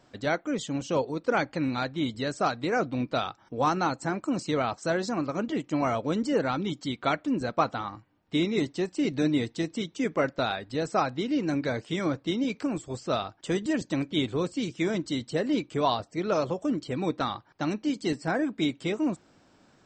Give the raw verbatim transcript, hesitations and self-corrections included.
자크 숑쇼 우트라켄 나디 제사 디라동다 와나 참컹 시와 서정 런지 중얼 원지 람니지 같은 자바당 디니 제지 드니 제지 쥐버다 제사 디리 능가 희요 디니 큰 소사 최지 정디 로시 희원지 제리 교와 실러 로군 제무다 당디지 자르비 개흥